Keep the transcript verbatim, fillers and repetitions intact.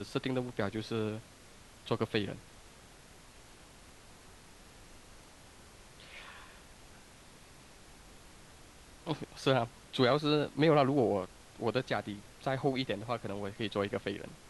设定的目标就是做个废人。哦，是啊，主要是没有啦。如果我我的家底再厚一点的话，可能我也可以做一个废人。